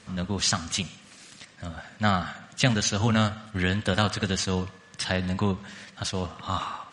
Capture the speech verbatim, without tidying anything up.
能够上进啊。那这样的时候呢，人得到这个的时候，才能够他说啊，